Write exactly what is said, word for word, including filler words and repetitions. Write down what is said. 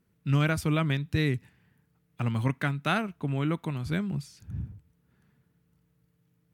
no era solamente a lo mejor cantar como hoy lo conocemos.